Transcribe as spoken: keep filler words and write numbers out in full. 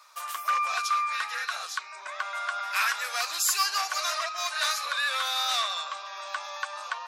Anyị welụsi onye ọbụla na-ebe obi aṅụrị ya.